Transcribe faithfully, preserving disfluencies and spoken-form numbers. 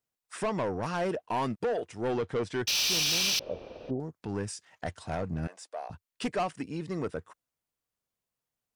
From a ride on Bolt roller coaster to a moment of pure bliss at Cloud nine Spa. Kick off the evening with a